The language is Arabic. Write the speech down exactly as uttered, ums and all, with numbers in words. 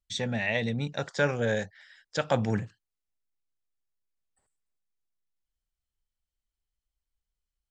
مجتمع عالمي أكثر آه، تقبلا.